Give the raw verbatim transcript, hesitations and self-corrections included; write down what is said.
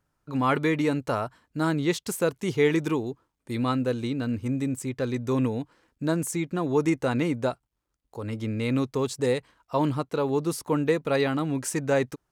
ಮಾಡ್ಬೇಡಿ ಅಂತ ನಾನ್ ಎಷ್ಟ್ ಸರ್ತಿ ಹೇಳಿದ್ರೂ ವಿಮಾನ್ದಲ್ಲಿ ನನ್ ಹಿಂದಿನ್ ಸೀಟಲ್ಲಿದ್ದೋನು ನನ್ ಸೀಟ್ನ ಒದಿತಾನೇ ಇದ್ದ. ಕೊನೆಗಿನ್ನೇನೂ ತೋಚ್ದೆ ಅವ್ನ್ ಹತ್ರ ಒದುಸ್ಕೊಂಡೇ ಪ್ರಯಾಣ ಮುಗ್ಸಿದ್ದಾಯ್ತು.